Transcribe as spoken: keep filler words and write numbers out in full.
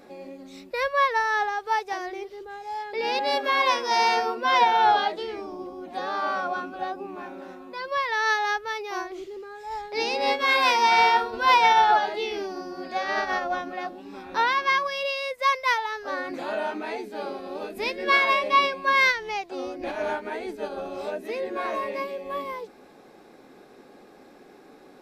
Nemalola bajali lini malenge umayo wajuda wamraguma Nemalola bajali lini malenge umayo wajuda wamraguma Aba wiri zandala mandala maizo zin malenge Muhammedi zandala maizo zin malenge